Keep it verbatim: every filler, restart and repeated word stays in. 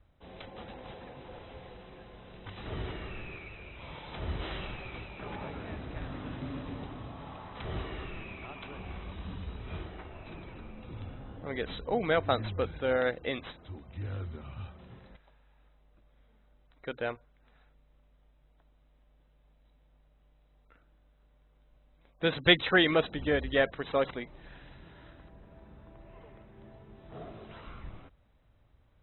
I guess all mail pants, but they're int. God damn. This big tree must be good. Yeah, precisely.